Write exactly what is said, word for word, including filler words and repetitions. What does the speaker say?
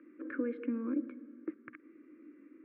Question right.